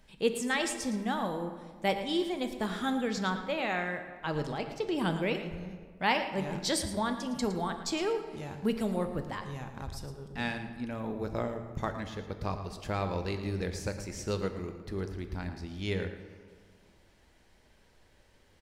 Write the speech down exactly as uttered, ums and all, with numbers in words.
It's nice to know that even if the hunger's not there, I would like to be hungry, mm-hmm. right? Like yeah. just wanting to want to, yeah. we can work with that. Yeah, absolutely. And, you know, with our partnership with Topless Travel, they do their Sexy Silver group two or three times a year.